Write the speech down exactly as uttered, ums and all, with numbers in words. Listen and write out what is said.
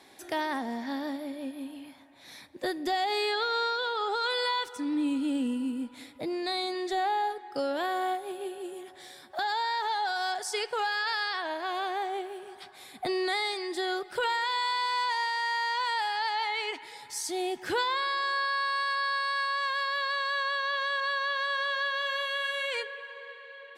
Sky, the day you left me, an angel cried. Oh, she cried, an angel cried, she cried.